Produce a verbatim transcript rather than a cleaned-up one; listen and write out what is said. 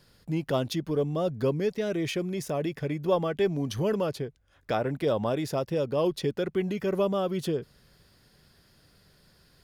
પત્ની કાંચીપુરમમાં ગમે ત્યાં રેશમની સાડી ખરીદવા માટે મૂંઝવણમાં છે, કારણ કે અમારી સાથે અગાઉ છેતરપિંડી કરવામાં આવી છે.